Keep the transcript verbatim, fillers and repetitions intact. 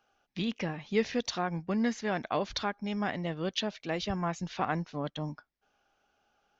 WIKA, hierfür tragen Bundeswehr und Auftragnehmer in der Wirtschaft gleichermaßen Verantwortung.